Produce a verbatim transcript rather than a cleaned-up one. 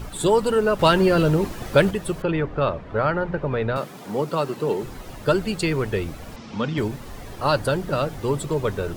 సోదరుల పానీయాలను కంటి చుక్కల యొక్క ప్రాణాంతకమైన మోతాదుతో కల్తీ చేయబడ్డాయి మరియు ఆ జంట దోచుకోబడ్డారు.